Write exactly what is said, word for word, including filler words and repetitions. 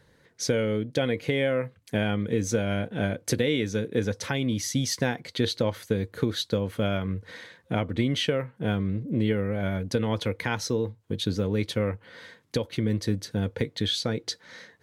So Dunacair um, is a, uh, today is a is a tiny sea stack just off the coast of um, Aberdeenshire, um, near uh, Dunnottar Castle, which is a later documented uh, Pictish site.